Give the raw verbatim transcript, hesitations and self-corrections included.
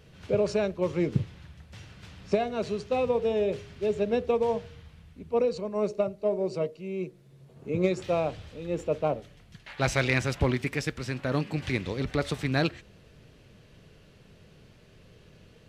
pero se han corrido. Se han asustado de, de ese método y por eso no están todos aquí en esta, en esta tarde. Las alianzas políticas se presentaron cumpliendo el plazo final